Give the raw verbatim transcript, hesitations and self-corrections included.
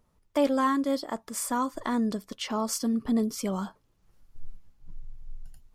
They landed at the south end of the Charleston Peninsula.